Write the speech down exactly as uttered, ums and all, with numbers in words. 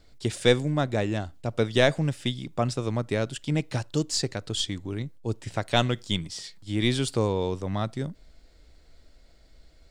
και φεύγουμε αγκαλιά. Τα παιδιά έχουν φύγει, πάνε στα δωμάτια τους και είναι εκατό τοις εκατό σίγουροι ότι θα κάνω κίνηση. Γυρίζω στο δωμάτιο.